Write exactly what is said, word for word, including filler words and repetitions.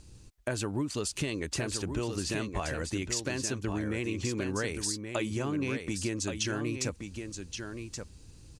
As a ruthless king attempts to build his empire at the expense of the remaining human race, a young ape begins a journey to begins a journey to